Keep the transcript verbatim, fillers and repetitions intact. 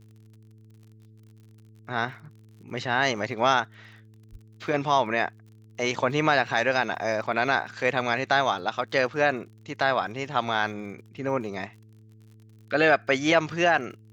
ฮะไม่ใช่หมายถึงว่าเพื่อนพ่อผมเนี่ยไอคนที่มาจากไทยด้วยกันอ่ะเออคนนั้นอ่ะเคยทำงานที่ไต้หวันแล้วเขาเจอเพื่อนที่ไต้หวันที่ทำงานที่นู่นอีกไงก็เลยแบบไปเยี่ยมเพื่อน